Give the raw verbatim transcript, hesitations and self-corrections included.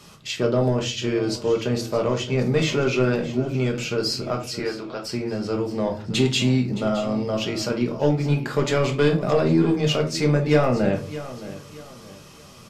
Świadomość społeczeństwa rośnie. Myślę, że głównie przez akcje edukacyjne zarówno dzieci na naszej sali Ognik chociażby, ale i również akcje medialne.